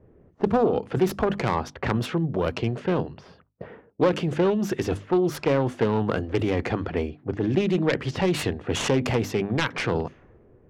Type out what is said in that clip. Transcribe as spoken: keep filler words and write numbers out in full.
Support for this podcast comes from Working Films. Working Films is a full-scale film and video company with a leading reputation for showcasing natural